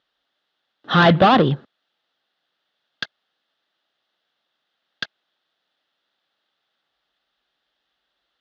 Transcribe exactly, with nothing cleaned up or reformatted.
Hide body.